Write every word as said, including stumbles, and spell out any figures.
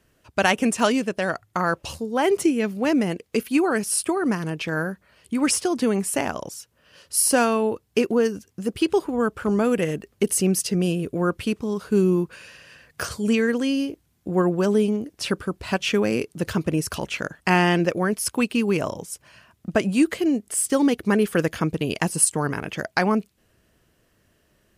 But I can tell you that there are plenty of women. If you were a store manager, you were still doing sales. So it was the people who were promoted, it seems to me, were people who clearly were willing to perpetuate the company's culture and that weren't squeaky wheels. But you can still make money for the company as a store manager. I want